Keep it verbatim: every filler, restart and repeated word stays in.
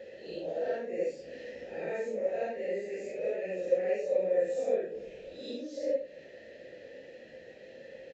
importantes, la más importante de este sector de nuestro país como el sol. Y no sé